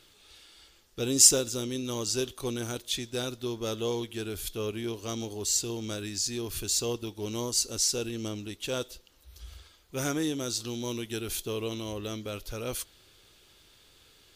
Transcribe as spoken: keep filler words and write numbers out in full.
بر این سرزمین نازل کنه هرچی درد و بلا و گرفتاری و غم و غصه و مریضی و فساد و گناس از سر این مملکت و همه مظلومان و گرفتاران عالم برطرف.